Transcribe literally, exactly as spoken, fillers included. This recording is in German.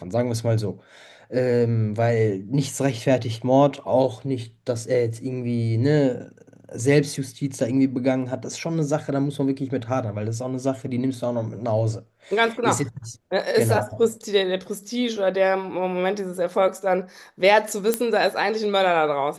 Dann sagen wir's mal so. Ähm, weil nichts rechtfertigt Mord, auch nicht, dass er jetzt irgendwie, ne, Selbstjustiz da irgendwie begangen hat. Das ist schon 'ne Sache, da muss man wirklich mit hadern, weil das ist auch 'ne Sache, die nimmst du auch noch mit nach Hause. Ganz genau. Ist jetzt Äh, Ist das genau. Presti der der Prestige oder der Moment dieses Erfolgs dann wert zu wissen, da ist eigentlich ein Mörder da draußen?